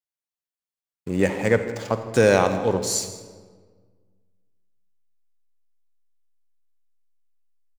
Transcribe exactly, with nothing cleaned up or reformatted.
هي حاجة بتتحط على القرص.